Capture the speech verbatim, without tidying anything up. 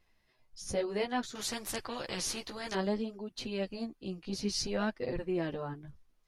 Zeudenak zuzentzeko ez zituen ahalegin gutxi egin Inkisizioak Erdi Aroan.